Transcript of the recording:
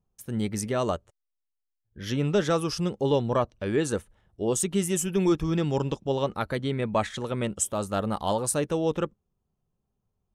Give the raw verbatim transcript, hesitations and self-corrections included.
негізге алады. Жиында жазушының ұлы Мұрат Әуезов осы кездесудің өтуіне мұрындық болған академия басшылығы мен ұстаздарына алғыс айта отырып,